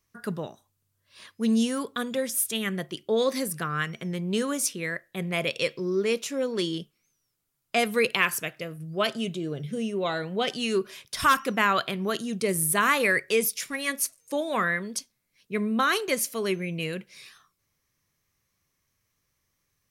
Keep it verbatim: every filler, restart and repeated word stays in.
remarkable when you understand that the old has gone and the new is here, and that it, it literally, every aspect of what you do and who you are and what you talk about and what you desire is transformed. Your mind is fully renewed.